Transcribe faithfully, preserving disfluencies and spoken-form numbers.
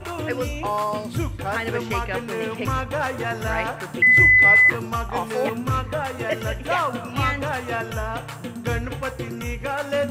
It was all kind of a shake-up when we picked rice for being awful. And